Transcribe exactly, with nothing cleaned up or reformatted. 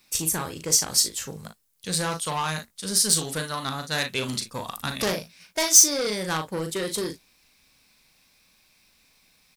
提早一个小时出门，就是要抓，就是四十五分钟，然后再利用几口啊。对，但是老婆就就